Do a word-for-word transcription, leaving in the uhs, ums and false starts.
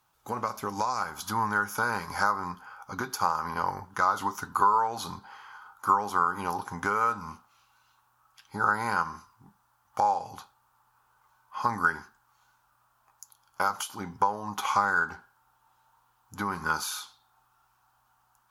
going about their lives, doing their thing, having a good time. You know, guys with the girls, and girls are, you know, looking good, and here I am, bald, hungry, absolutely bone tired, doing this.